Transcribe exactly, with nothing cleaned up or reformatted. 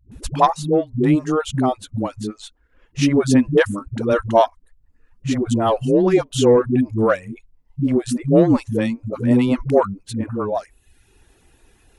its possible dangerous consequences, she was indifferent to their talk. She was now wholly absorbed in Gray. He was the only thing of any importance in her life.